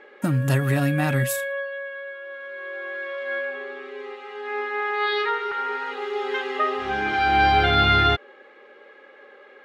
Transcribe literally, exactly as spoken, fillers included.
Something that really matters.